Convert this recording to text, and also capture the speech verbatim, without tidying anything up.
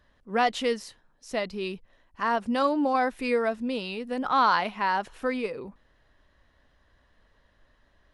"Wretches," said he, "have no more fear of me than I have for you."